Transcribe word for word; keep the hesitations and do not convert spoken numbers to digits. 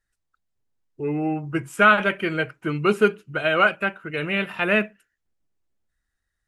وبتساعدك إنك تنبسط بوقتك في جميع الحالات.